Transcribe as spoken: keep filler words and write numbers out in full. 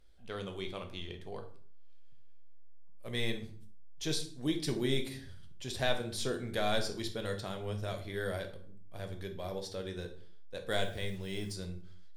during the week on a P G A Tour? I mean, just week to week, just having certain guys that we spend our time with out here. I I have a good Bible study that, that Brad Payne leads, and